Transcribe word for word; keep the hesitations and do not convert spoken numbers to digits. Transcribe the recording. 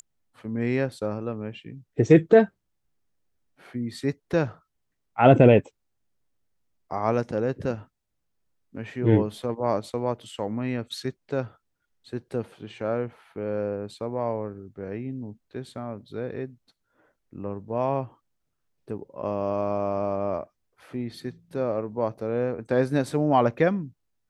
في مية سهلة ماشي. في ستة. في ستة. على تلاتة. على تلاتة. ماشي، مم. هو سبعة سبعة تسعمية في ستة. ستة في مش عارف آه، سبعة وأربعين وتسعة زائد الأربعة تبقى في ستة أربعة آلاف. أنت عايزني أقسمهم على كام؟